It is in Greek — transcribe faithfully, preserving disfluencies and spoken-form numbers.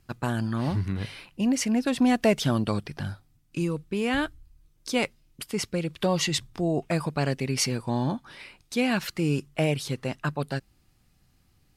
απάνω, είναι συνήθως μια τέτοια οντότητα, η οποία και στις περιπτώσεις που έχω παρατηρήσει εγώ, και αυτή έρχεται από τα